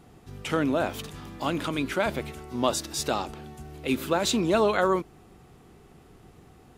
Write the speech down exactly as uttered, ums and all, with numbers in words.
Turn left. Oncoming traffic must stop. A flashing yellow arrow